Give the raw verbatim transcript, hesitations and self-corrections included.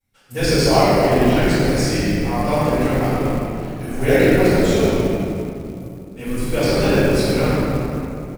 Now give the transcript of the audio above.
Nécessaire pour que les gens qui sont assis entendent quelqu'un parler. Vous voyez à quel point c'est absurde. Mais votre personnel est différent.